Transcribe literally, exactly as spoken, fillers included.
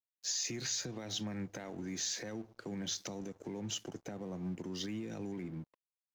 Circe va esmentar a Odisseu que un estol de coloms portava l'ambrosia a l'Olimp.